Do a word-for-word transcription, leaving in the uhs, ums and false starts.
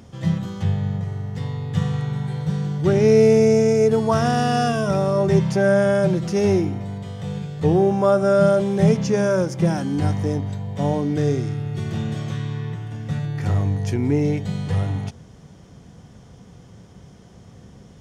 Wait a while, eternity. Oh, Mother Nature's got nothing on me. Come to me, run